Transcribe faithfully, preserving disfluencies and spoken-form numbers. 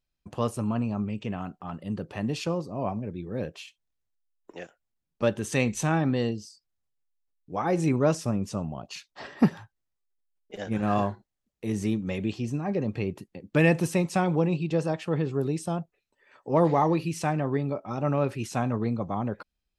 plus the money I'm making on on independent shows, oh, I'm gonna be rich. Yeah. But at the same time, is why is he wrestling so much? Yeah. You know, is he maybe he's not getting paid? To, but at the same time, wouldn't he just ask for his release on? Or why would he sign a ring? I don't know if he signed a Ring of Honor